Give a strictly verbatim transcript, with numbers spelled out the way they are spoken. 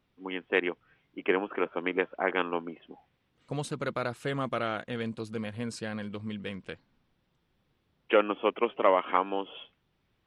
muy en serio y queremos que las familias hagan lo mismo. ¿Cómo se prepara FEMA para eventos de emergencia en el dos mil veinte? Ya nosotros trabajamos